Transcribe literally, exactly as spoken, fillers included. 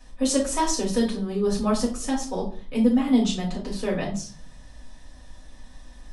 Her successor certainly was more successful in the management of the servants.